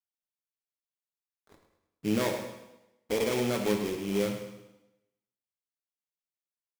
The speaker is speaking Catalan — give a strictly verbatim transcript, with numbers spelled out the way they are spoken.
No, era una bogeria.